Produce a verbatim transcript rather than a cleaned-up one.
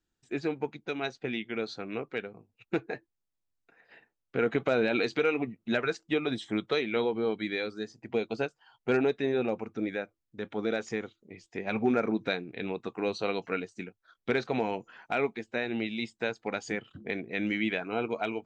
Es un poquito más peligroso, ¿no? Pero, pero qué padre. Al- Espero algún- la verdad es que yo lo disfruto y luego veo videos de ese tipo de cosas, pero no he tenido la oportunidad de poder hacer este alguna ruta en, en motocross o algo por el estilo. Pero es como algo que está en mis listas por hacer en, en mi vida, ¿no? Algo, algo